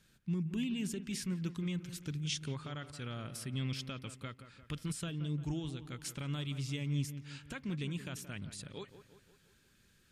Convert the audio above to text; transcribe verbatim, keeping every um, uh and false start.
Мы были записаны в документах стратегического характера Соединенных Штатов как потенциальная угроза, как страна-ревизионист. Так мы для них и останемся.